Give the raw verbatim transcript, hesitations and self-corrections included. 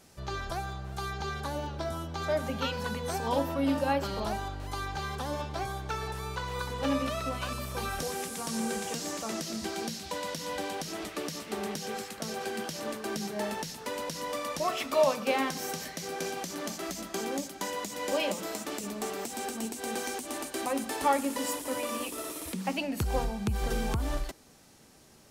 Sorry if the game's a bit slow for you guys, but I'm gonna be playing for Portugal. We're just starting to. We're just starting to. And, uh, Portugal against Wales. My target is three. I think the score will be three one.